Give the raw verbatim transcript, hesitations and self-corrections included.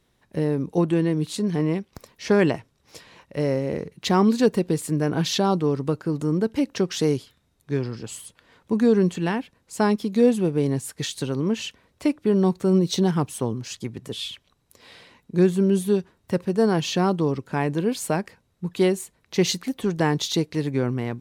e, o dönem için hani şöyle e, Çamlıca Tepesi'nden aşağı doğru bakıldığında pek çok şey görürüz. Bu görüntüler sanki göz bebeğine sıkıştırılmış, tek bir noktanın içine hapsolmuş gibidir. Gözümüzü tepeden aşağı doğru kaydırırsak bu kez çeşitli türden çiçekleri görmeye